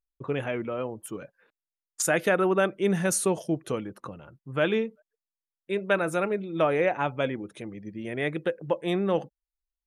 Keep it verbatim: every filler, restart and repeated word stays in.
میکنی هیولای اون توه. سعی کرده بودن این حسو خوب تولید کنن، ولی این به نظرم این لایه اولی بود که میدیدی. یعنی اگه با این نوع